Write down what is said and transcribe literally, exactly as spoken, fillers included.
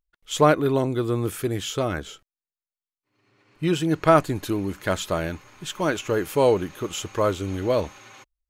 slightly longer than the finished size. Using a parting tool with cast iron is quite straightforward, it cuts surprisingly well.